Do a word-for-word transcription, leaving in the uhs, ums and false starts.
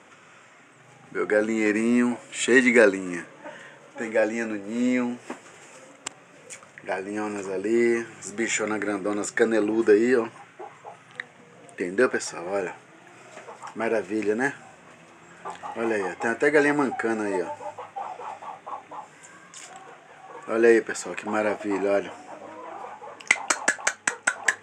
Meu galinheirinho cheio de galinha. Tem galinha no ninho. Galinhonas ali. As bichonas grandonas caneludas aí, ó. Entendeu, pessoal? Olha. Maravilha, né? Olha aí, ó. Tem até galinha mancando aí, ó. Olha aí, pessoal, que maravilha, olha.